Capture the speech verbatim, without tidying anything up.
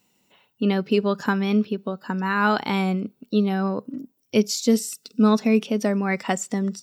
You know, people come in, people come out, and, you know, it's just military kids are more accustomed